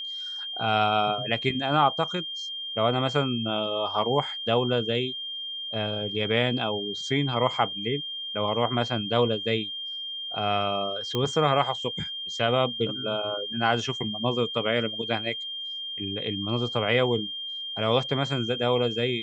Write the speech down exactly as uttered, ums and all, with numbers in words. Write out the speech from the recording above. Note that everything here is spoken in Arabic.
آه لكن انا اعتقد لو انا مثلا آه هروح دوله زي آه اليابان او الصين هروحها بالليل. لو هروح مثلا دوله زي آه سويسرا هروح الصبح، بسبب ال- تمام. آه، ان انا عايز اشوف المناظر الطبيعيه اللي موجوده هناك. ال- المناظر الطبيعيه وال... لو رحت مثلا زي دوله زي